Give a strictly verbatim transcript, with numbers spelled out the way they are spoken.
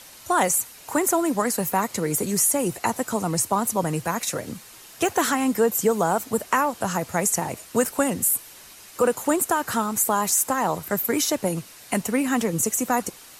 Plus, Quince only works with factories that use safe, ethical, and responsible manufacturing. Get the high-end goods you'll love without the high price tag with Quince. Go to quince.com slash style for free shipping and three hundred sixty-five